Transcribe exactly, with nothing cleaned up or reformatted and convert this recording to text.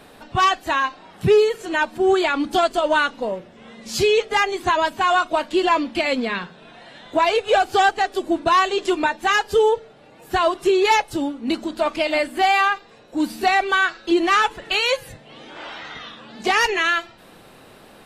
Pata fees nafuu ya mtoto wako. Shida ni sawasawa kwa kila Mkenya. Kwa hivyo sote tukubali Jumatatu, sauti yetu ni kutokelezea kusema enough is. Jana